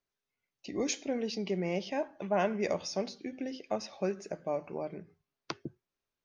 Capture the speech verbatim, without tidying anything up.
Die ursprünglichen Gemächer waren wie auch sonst üblich aus Holz erbaut worden.